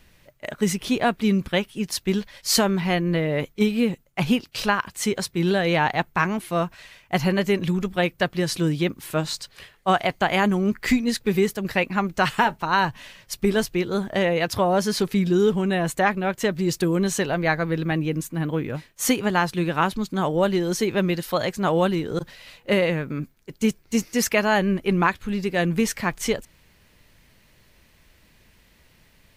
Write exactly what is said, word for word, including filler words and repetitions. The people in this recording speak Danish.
risikerer at blive en brik i et spil, som han øh, ikke er helt klar til at spille, og jeg er bange for, at han er den ludobrik, der bliver slået hjem først, og at der er nogen kynisk bevidst omkring ham, der bare spiller spillet. Jeg tror også, at Sofie Løde, hun er stærk nok til at blive stående, selvom Jakob Ellemann-Jensen, han ryger. Se, hvad Lars Løkke Rasmussen har overlevet, se, hvad Mette Frederiksen har overlevet. Det, det, det skal der en, en magtpolitiker, en vis karakter.